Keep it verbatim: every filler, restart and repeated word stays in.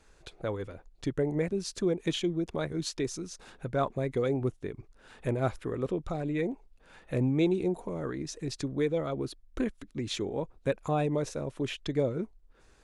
however, to bring matters to an issue with my hostesses about my going with them, and after a little parleying, and many inquiries as to whether I was perfectly sure that I myself wished to go,